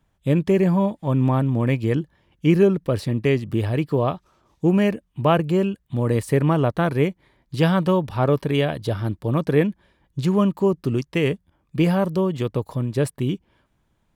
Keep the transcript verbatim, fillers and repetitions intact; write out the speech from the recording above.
ᱮᱱᱛᱮᱨᱮᱦᱚᱸ ᱚᱱᱢᱟᱱ ᱢᱚᱲᱮᱜᱮᱞ ᱤᱨᱟᱹᱞ ᱯᱟᱨᱥᱮᱱᱴᱮᱡᱽ ᱵᱤᱦᱟᱨᱤ ᱠᱚᱣᱟᱜ ᱩᱢᱮᱨ ᱵᱟᱨᱜᱮᱞ ᱢᱚᱲᱮ ᱥᱮᱨᱢᱟ ᱞᱟᱛᱟᱨ ᱨᱮ, ᱡᱟᱦᱟᱸ ᱫᱚ ᱵᱷᱟᱨᱚᱛ ᱨᱮᱭᱟᱜ ᱡᱟᱦᱟᱱ ᱯᱚᱱᱚᱛ ᱨᱮᱱ ᱡᱩᱣᱟᱹᱱ ᱠᱚ ᱛᱩᱞᱩᱡ ᱛᱮ ᱵᱤᱦᱟᱨ ᱫᱚ ᱡᱚᱛᱚ ᱠᱷᱚᱱ ᱡᱟᱹᱥᱛᱤ